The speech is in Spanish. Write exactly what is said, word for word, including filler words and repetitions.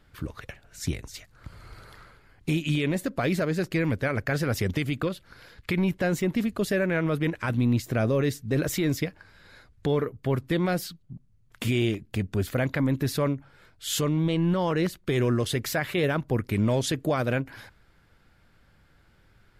flojera, ciencia. Y, y en este país a veces quieren meter a la cárcel a científicos que ni tan científicos eran, eran más bien administradores de la ciencia por, por temas que, que pues francamente son, son menores, pero los exageran porque no se cuadran